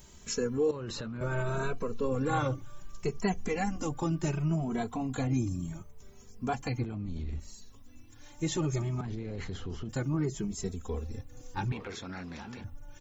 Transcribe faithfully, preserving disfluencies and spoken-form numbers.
se bolsa, me van a dar por todos lados. Te está esperando con ternura, con cariño. Basta que lo mires. Eso es lo que a mí más llega de Jesús, su ternura y su misericordia. A mí personalmente.